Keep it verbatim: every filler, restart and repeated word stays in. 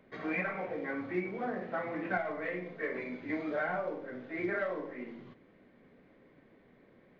Si estuviéramos en Antigua, estamos ya a veinte, veintiún grados centígrados y